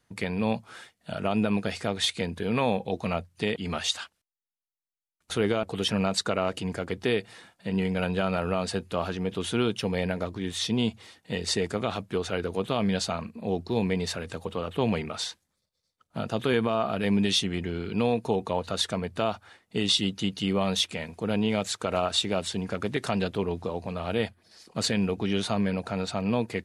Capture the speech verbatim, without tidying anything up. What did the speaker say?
件のランダム化比較試験というのを行っていました。それが今年の夏から秋にかけてニューイングランドジャーナルランセットをはじめとする著名な学術誌に成果が発表されたことは皆さん多くを目にされたことだと思います。例えばレムデシビルの効果を確かめた エーシーティーティーワン 試験、これはにがつからしがつにかけて患者登録が行われ、せんろくじゅうさんめいの患者さんの結